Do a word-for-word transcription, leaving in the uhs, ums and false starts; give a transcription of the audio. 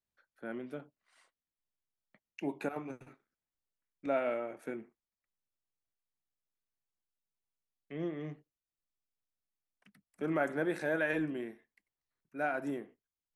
فاهم انت؟ والكلام ده. لا فيلم. امم فيلم اجنبي خيال علمي. لا قديم.